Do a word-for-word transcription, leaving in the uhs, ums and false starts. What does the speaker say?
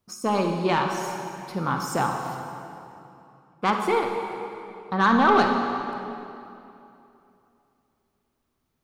say yes to myself. That's it. And I know it.